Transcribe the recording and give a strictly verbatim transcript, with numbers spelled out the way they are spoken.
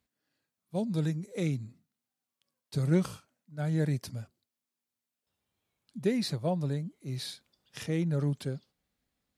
Wandeling één. Terug naar je ritme. Deze wandeling is geen route,